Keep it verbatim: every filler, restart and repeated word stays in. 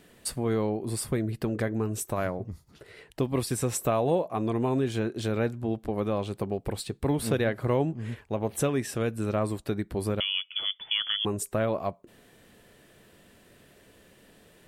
svojou, so svojím hitom Gangnam Style. To proste sa stalo a normálne, že, že Red Bull povedal, že to bol proste prúser jak hrom, mm-hmm. lebo celý svet zrazu vtedy pozeral Gangnam Style a